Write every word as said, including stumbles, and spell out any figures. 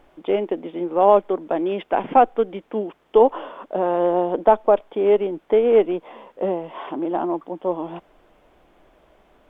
gente disinvolta, urbanista, ha fatto di tutto, eh, da quartieri interi, eh, a Milano appunto